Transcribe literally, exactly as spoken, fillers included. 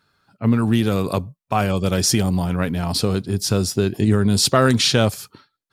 I'm going to read a, a bio that I see online right now. So it, it says that you're an aspiring chef